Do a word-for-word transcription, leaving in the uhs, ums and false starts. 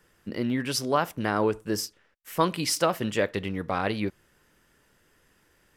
And you're just left now with this funky stuff injected in your body. You